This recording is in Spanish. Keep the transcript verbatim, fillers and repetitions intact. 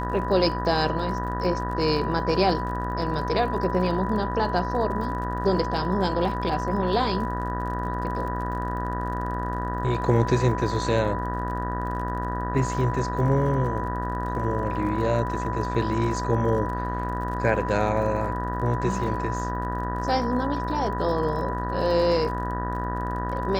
recolectar este material, el material, porque teníamos una plataforma donde estábamos dando las clases online, más que todo. ¿Y cómo te sientes? O sea, ¿te sientes como, como aliviada? ¿Te sientes feliz? ¿Como cargada? ¿Cómo te sientes? O sea, es una mezcla de todo. Eh, me